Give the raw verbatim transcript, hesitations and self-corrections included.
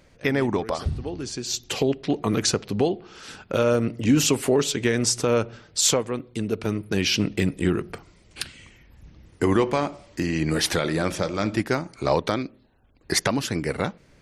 en Europa. This is total unacceptable um, use of force against a sovereign independent nation in Europe. Europa y nuestra alianza atlántica, la OTAN, ¿estamos en guerra?